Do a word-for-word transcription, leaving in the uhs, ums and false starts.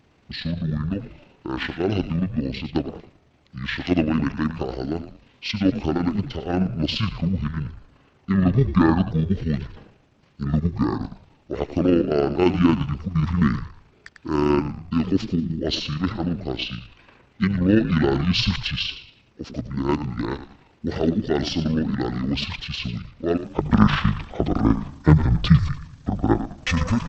soo dhaweyno shaqaalaha dowladda hoose dabcan iyo shaqada waa inay qayb ka ahaadaan sidoo kalena inta aan nasiibka u helin in lagu gaaro goobahoodii in lagu gaaro waxaa kaloo aan aad iyo aad idinku dhiirinaya dee qofka uu asiibay xanuunkaasi in loo ilaaliyo sirtiisa qofka biniaadamka ah waxa ugu qaalisan loo ilaaliyo waa sirtiisa wey waa cabdirashiid xabarre n m t v barbaraan shirkad